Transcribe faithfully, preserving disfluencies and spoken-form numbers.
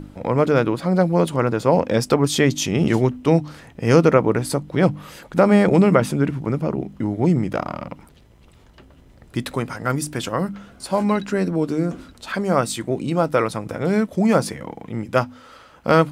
얼마 전에도 상장 보너스 관련돼서 에스 더블유 씨 에이치 요것도 에어드랍을 했었고요. 그 다음에 오늘 말씀드릴 부분은 바로 요거입니다. 비트코인 반감기 스페셜 선물 트레이드 보드 참여하시고 이만 달러 상당을 공유하세요 입니다. 아,